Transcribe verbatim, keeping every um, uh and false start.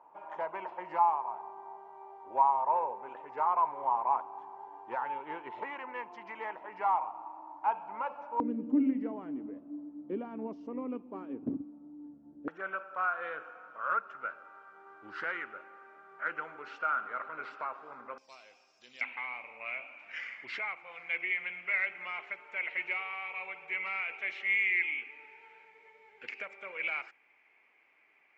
بالحجارة، واروه بالحجارة موارات، يعني يحير منين تجي له الحجارة، أدمته من كل جوانبه إلى أن وصلوا للطائف. اجى للطائف عتبة وشيبة عندهم بستان يروحون يصطافون بالطائف، دنيا حارة، وشافوا النبي من بعد ما خدت الحجارة والدماء تشيل، التفتوا إلى